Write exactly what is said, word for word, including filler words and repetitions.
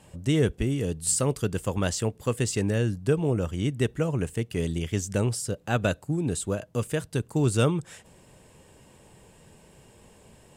D E P du Centre de formation professionnelle de Mont-Laurier déplore le fait que les résidences à bas coût ne soient offertes qu'aux hommes.